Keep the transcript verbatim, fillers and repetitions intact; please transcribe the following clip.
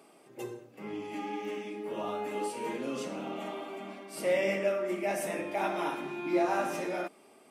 Y cuando se lo llama, se le obliga a hacer cama y hace la